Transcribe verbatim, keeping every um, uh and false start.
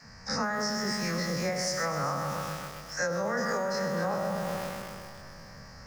times as if you would get strung up. The Lord God had not